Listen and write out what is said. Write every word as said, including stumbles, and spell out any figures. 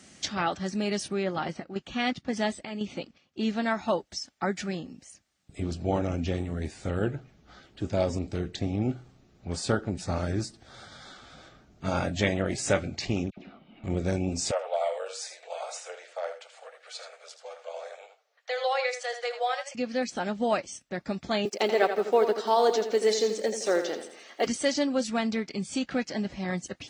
child has made us realize that we can't possess anything, even our hopes, our dreams. He was born on January third, two thousand thirteen, was circumcised uh, January seventeenth, and within several hours he lost thirty-five to forty percent of his blood volume. Their lawyer says they wanted to give their son a voice. Their complaint ended up before the College of Physicians and Surgeons. A decision was rendered in secret and the parents appealed.